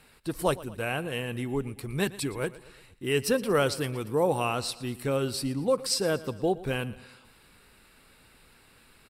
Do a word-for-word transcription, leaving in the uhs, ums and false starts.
deflected that and he wouldn't commit to it. It's interesting with Rojas because he looks at the bullpen